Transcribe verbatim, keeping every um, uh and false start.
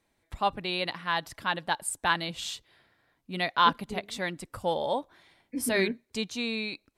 property and it had kind of that Spanish, you know, architecture and decor. Mm-hmm. So did you